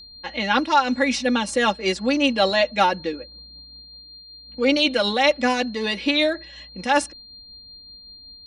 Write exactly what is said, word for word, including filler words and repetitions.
and I'm talking, I'm preaching to myself, is we need to let God do it. We need to let God do it here in Tuscaloosa.